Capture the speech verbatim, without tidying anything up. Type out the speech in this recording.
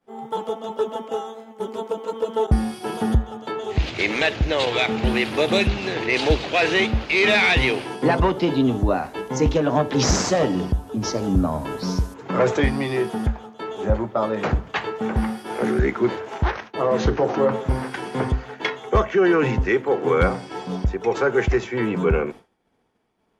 Et maintenant, on va retrouver Bobonne, les mots croisés et la radio. La beauté d'une voix, c'est qu'elle remplit seule une scène immense. Restez une minute, je vais vous parler. Je vous écoute. Alors, c'est pourquoi ? Par curiosité, pour voir. C'est pour ça que je t'ai suivi, bonhomme.